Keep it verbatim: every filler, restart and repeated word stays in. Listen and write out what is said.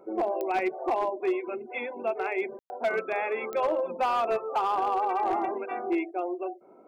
All right, calls even in the night. Her daddy goes out of town. He comes up